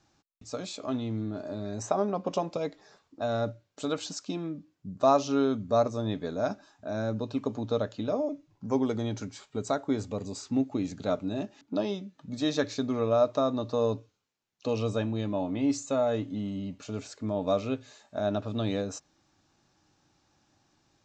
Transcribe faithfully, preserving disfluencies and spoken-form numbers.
Coś o nim e, samym na początek. E, Przede wszystkim waży bardzo niewiele, e, bo tylko półtora kilo. W ogóle go nie czuć w plecaku, jest bardzo smukły i zgrabny. No i gdzieś jak się dużo lata, no to to, że zajmuje mało miejsca i przede wszystkim mało waży, e, na pewno jest